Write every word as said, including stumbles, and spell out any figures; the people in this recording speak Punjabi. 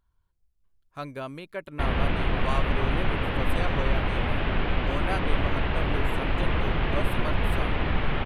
ਹੰਗਾਮੀ ਘਟਨਾਵਾਂ ਦੇ ਵਾਵਰੋਲੇ ਵਿਚ ਫਸਿਆ ਹੋਇਆ ਹੀ ਮੈਂ ਉਹਨਾਂ ਦੇ ਮਹੱਤਵ ਨੂੰ ਸਮਝਣ ਤੋਂ ਅਸਮਰਥ ਸਾਂ.